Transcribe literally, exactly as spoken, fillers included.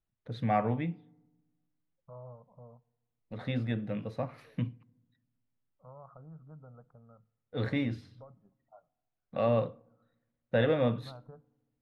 تسمع روبي؟ اه اه رخيص جدا ده، صح؟ اه حديث جدا لكن مش رخيص. بادجت يعني. اه. تقريبا ما بس. سمعت.